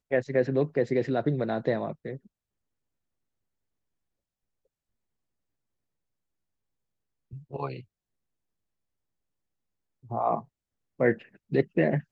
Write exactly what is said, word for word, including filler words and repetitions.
कैसे कैसे लोग कैसे कैसे लाफिंग बनाते हैं वहां पे। वही। हाँ, बट देखते हैं।